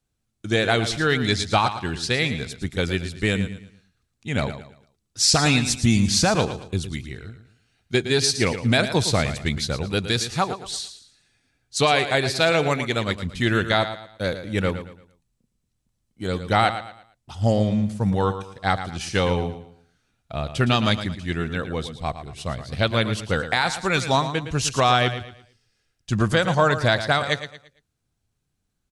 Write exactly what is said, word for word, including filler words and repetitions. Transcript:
that I was hearing this doctor saying this because it has been, you know, science being settled, as we hear, that this, you know, medical science being settled, that this helps. So I, I decided I wanted to get on my computer. Got, uh, you know, you know, got home from work after the show, uh, turned on my computer, and there it was in Popular Science. The headline was clear. Aspirin has long been prescribed to prevent heart attacks. Now,